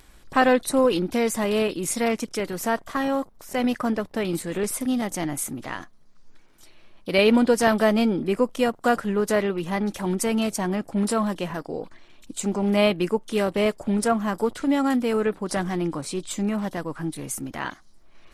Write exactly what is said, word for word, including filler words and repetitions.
팔월 초 인텔사의 이스라엘 칩제조사 타이옥 세미컨덕터 인수를 승인하지 않았습니다. 레이몬도 장관은 미국 기업과 근로자를 위한 경쟁의 장을 공정하게 하고 중국 내 미국 기업의 공정하고 투명한 대우를 보장하는 것이 중요하다고 강조했습니다.